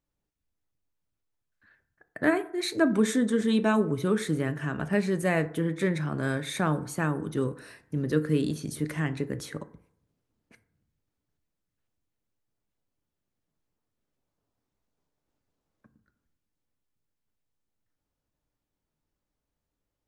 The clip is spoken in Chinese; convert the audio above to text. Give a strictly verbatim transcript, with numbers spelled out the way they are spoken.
哎，那是那不是就是一般午休时间看吗？他是在就是正常的上午、下午就你们就可以一起去看这个球。